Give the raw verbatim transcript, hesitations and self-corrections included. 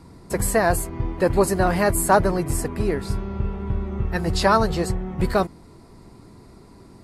Success that was in our head suddenly disappears, and the challenges become